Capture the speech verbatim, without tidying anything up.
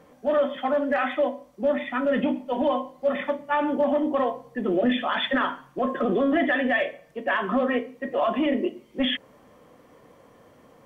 মোর শরণে আসো, মোর সঙ্গে যুক্ত হো, মোর সত্তাম গ্রহণ করো। কিন্তু মনুষ্য আসে না, মোর থেকে দূরে চালিয়ে যায়। কিন্তু আগ্রহে কিন্তু অধীর বিশ্ব